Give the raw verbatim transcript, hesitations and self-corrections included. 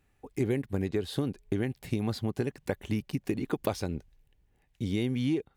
event manager سُند event themes متعلق تخلیقی طریقہٕ پسند، ییٚمۍ یہ